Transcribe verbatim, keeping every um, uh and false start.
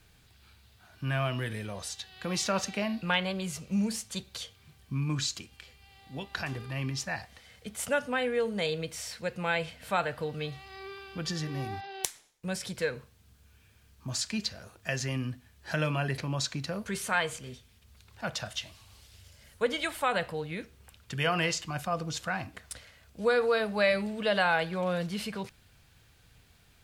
Now I'm really lost. Can we start again? My name is Moustique. Moustique. What kind of name is that? It's not my real name. It's what my father called me. What does it mean? Mosquito. Mosquito? As in, hello, my little mosquito? Precisely. How touching. What did your father call you? To be honest, my father was Frank. Ouais, ouais, ouais, ooh la la, you're difficult.